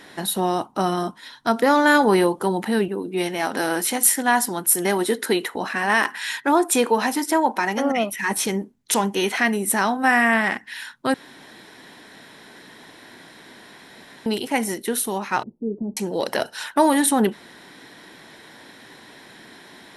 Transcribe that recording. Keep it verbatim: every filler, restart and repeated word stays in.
他说呃呃不用啦，我有跟我朋友有约了的，下次啦什么之类，我就推脱他啦。然后结果他就叫我把那个奶嗯，茶钱转给他，你知道吗？你一开始就说好是他请我的，然后我就说你